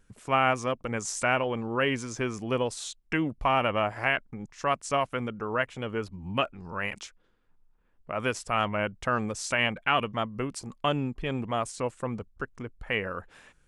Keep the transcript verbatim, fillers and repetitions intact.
flies up in his saddle and raises his little stew pot of a hat and trots off in the direction of his mutton ranch. By this time I had turned the sand out of my boots and unpinned myself from the prickly pear.